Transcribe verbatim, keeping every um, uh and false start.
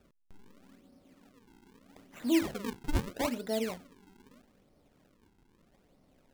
Слушай, как в горе.